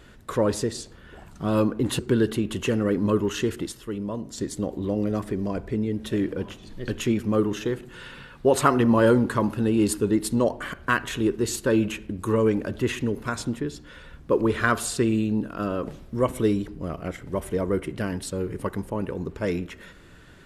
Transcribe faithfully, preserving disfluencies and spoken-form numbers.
crisis. Um, instability to generate modal shift, it's three months. It's not long enough, in my opinion, to ach- achieve modal shift. What's happened in my own company is that it's not actually at this stage growing additional passengers, but we have seen uh, roughly, well, actually roughly, I wrote it down, so if I can find it on the page,